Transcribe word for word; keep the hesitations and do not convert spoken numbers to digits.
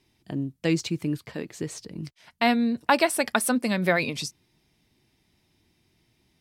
and those two things coexisting? Um, I guess like something I'm very interested